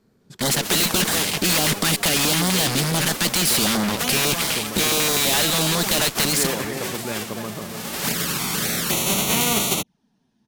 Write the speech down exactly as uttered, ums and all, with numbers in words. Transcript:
de esa película y ya después caíamos en la misma repetición, ¿no? Que eh, algo muy característico.